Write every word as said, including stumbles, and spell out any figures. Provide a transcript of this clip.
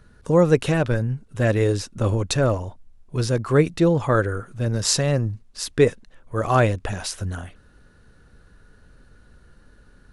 The floor of the cabin, that is, the hotel, was a great deal harder than the sand spit where I had passed the night.